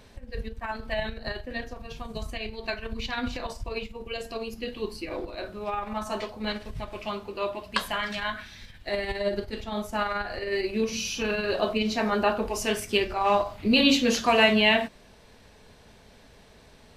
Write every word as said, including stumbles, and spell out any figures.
Debiutantem, tyle co weszłam do Sejmu, także musiałam się oswoić w ogóle z tą instytucją. Była masa dokumentów na początku do podpisania, dotycząca już objęcia mandatu poselskiego. Mieliśmy szkolenie.